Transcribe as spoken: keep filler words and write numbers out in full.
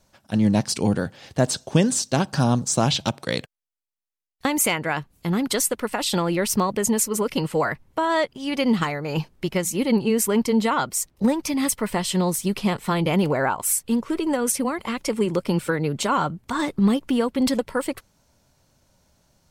on your next order. That's quince.com slash upgrade. I'm Sandra, and I'm just the professional your small business was looking for. But you didn't hire me because you didn't use LinkedIn Jobs. LinkedIn has professionals you can't find anywhere else, including those who aren't actively looking for a new job, but might be open to the perfect